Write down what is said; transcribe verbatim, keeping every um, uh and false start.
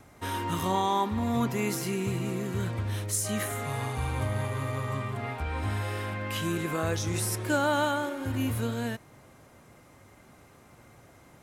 Rends mon désir si fort qu'il va jusqu'à l'ivresse.